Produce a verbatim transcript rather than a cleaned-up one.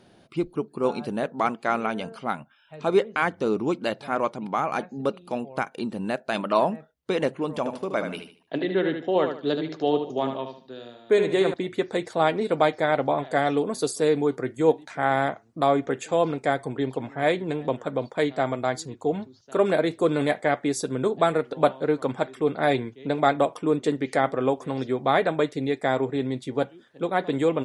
เพียบกรุบกรองอินเทอร์เน็ตบานการลางอย่างคลั่งให้เวียอาจเตอร์รุ่ยได้ทารอธรรมบาลอาจบิดกองตะอินเทอร์เน็ตแต่มาดองเป็นในกลุ่นจองทั่วไปแบบนี้ And in the report let me quote one of the เป็นในอย่างปีเพียบไพคลายนี่ระบายการระบองการลุ้นเซมวยประโยคทาโดยประชมในการกลุ่มเรียมกลุ่มให้หนึ่งบำเพ็ญบำเพ็ญตามบรรดาสังคมกรมในริกุลหนึ่งเนี่ยการเปลี่ยนสิทธิมนุษย์บ้านรัฐบัตรหรือกำพัดคลุนเองหนึ่งบ้านดอกคลุนเจนปีการประโลกขนมนโยบายดำใบทีเนียการเรียนมีชีวิตลูกไอ้เป็นโยลบรร